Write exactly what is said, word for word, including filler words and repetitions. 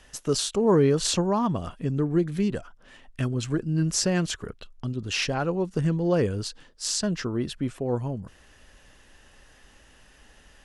It's the story of Sarama in the Rig Veda and was written in Sanskrit under the shadow of the Himalayas centuries before Homer.